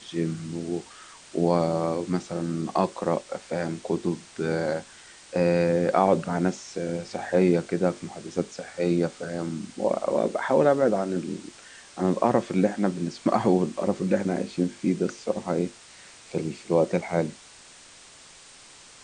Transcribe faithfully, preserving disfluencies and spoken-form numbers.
الgym و ومثلًا أقرأ فاهم، كُتب آآ أقعد مع ناس صحية كده في محادثات صحية فاهم، و وباحاول أبعد عن ال عن القرف اللي إحنا بنسمعه والقرف اللي إحنا عايشين فيه ده الصراحة إيه، في ال في الوقت الحالي.